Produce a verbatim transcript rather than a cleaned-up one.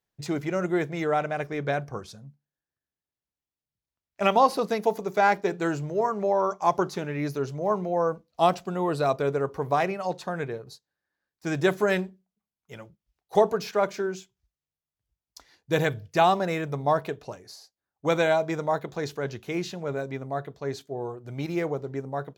to if you don't agree with me, you're automatically a bad person. And I'm also thankful for the fact that there's more and more opportunities, there's more and more entrepreneurs out there that are providing alternatives to the different, you know, corporate structures that have dominated the marketplace, whether that be the marketplace for education, whether that be the marketplace for the media, whether it be the marketplace